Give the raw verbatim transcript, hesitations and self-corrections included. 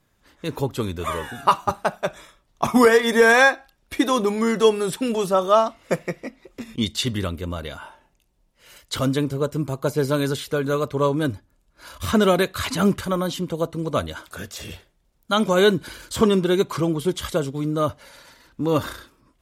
걱정이 되더라고. 아, 왜 이래? 피도 눈물도 없는 송부사가? 이 집이란 게 말이야. 전쟁터 같은 바깥 세상에서 시달리다가 돌아오면 하늘 아래 가장 편안한 쉼터 같은 곳 아니야. 그렇지. 난 과연 손님들에게 그런 곳을 찾아주고 있나, 뭐